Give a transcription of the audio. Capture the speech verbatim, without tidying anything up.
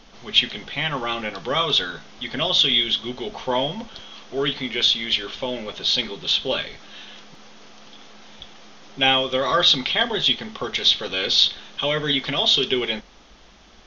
which you can pan around in a browser. You can also use Google Chrome, or you can just use your phone with a single display. Now, there are some cameras you can purchase for this. However, you can also do it in